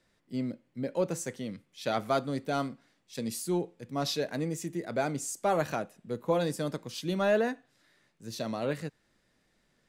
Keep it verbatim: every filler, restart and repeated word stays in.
עם מאות עסקים שעבדנו איתם, שניסו את מה שאני ניסיתי. הבעיה מספר אחת בכל הניסיונות הכושלים האלה, זה שהמערכת